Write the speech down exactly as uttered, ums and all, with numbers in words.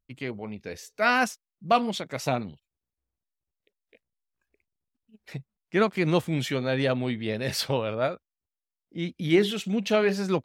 y qué bonita estás, vamos a casarnos. Creo que no funcionaría muy bien eso, ¿verdad? Y, y eso es muchas veces lo